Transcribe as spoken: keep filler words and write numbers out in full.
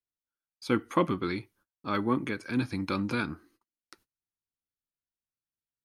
So probably I won't get anything done then.